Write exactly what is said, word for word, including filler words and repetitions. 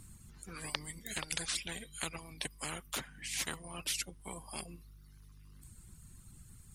Roaming endlessly around the park, she wants to go home.